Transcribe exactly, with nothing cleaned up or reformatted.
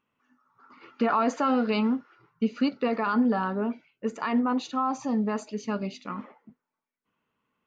Der Äußere Ring, die Friedberger Anlage, ist Einbahnstraße in westlicher Richtung.